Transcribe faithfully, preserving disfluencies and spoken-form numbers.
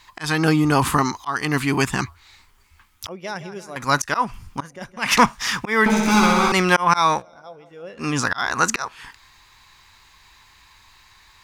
as I know you know from our interview with him. Oh, yeah, he was like, let's go. Let's go. Like, we were, didn't even know how, how we do it. And he's like, all right, let's go.